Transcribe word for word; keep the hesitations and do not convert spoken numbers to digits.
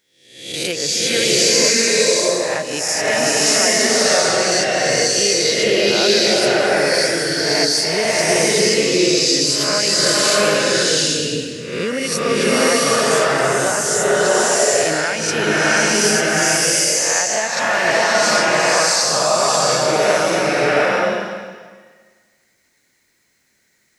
Experience at extended prices. Others at significant twenty percent. Human exposure items in nineteen ninety-six. At that time,